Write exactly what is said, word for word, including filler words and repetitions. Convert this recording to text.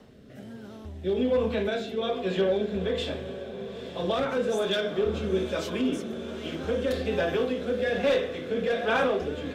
The only one who can mess you up is your own conviction. Allah Azza wa Jal built you with taqleed. You could get hit, that building could get hit, it could get rattled, but you